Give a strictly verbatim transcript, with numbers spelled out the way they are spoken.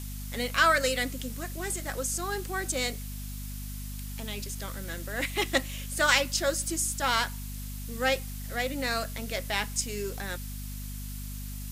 And an hour later, I'm thinking, what was it that was so important? And I just don't remember. So I chose to stop, write, write a note, and get back to um,